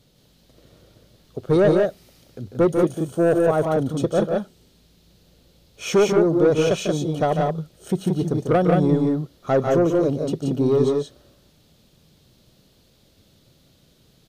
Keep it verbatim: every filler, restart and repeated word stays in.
Up here, Bedford four five ton tipper, short wheelbase chassis and cab, fitted with a brand new hydraulic and tipping gears,